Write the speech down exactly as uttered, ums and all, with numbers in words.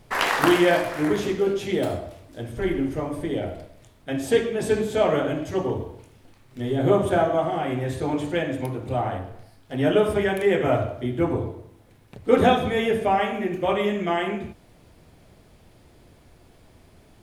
We, uh, we wish you good cheer and freedom from fear, and sickness and sorrow and trouble. May your hopes are high and your staunch friends multiply, and your love for your neighbour be double. Good health may you find in body and mind,